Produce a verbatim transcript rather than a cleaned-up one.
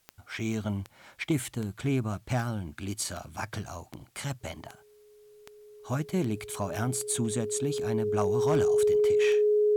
Scheren, Stifte, Kleber, Perlen, Glitzer, Wackelaugen, Kreppbänder. Heute legt Frau Ernst zusätzlich eine blaue Rolle auf den Tisch.